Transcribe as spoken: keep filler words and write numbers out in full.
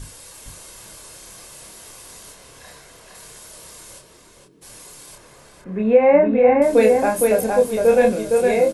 Bien, bien, pues bien, hasta pues, hace poquito renuncié.